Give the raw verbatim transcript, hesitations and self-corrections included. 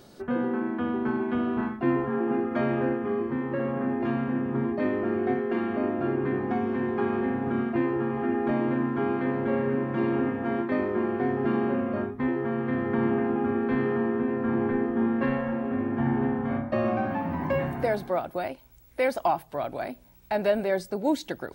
There's Broadway, there's Off-Broadway, and then there's the Wooster Group.